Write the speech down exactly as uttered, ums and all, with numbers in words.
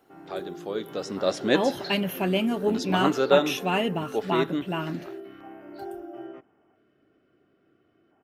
Teilt dem Volk das und das mit. Auch eine Verlängerung nach Bad Schwalbach war geplant.